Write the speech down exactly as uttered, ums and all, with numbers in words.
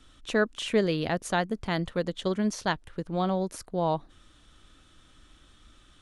chirped shrilly outside the tent where the children slept with one old squaw.